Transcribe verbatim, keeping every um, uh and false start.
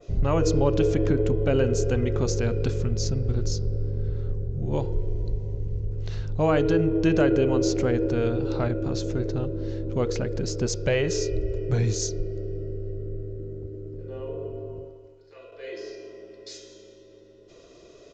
Now it's more difficult to balance them because they are different symbols. Whoa. Oh, I didn't, did I demonstrate the high pass filter? It works like this, this bass, bass.